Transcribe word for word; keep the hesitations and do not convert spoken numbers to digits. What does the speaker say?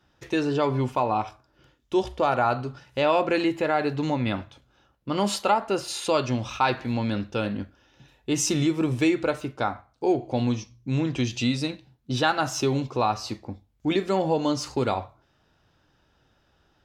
certeza já ouviu falar. Torto Arado é a obra literária do momento. Mas não se trata só de um hype momentâneo. Esse livro veio para ficar, ou, como muitos dizem, já nasceu um clássico. O livro é um romance rural.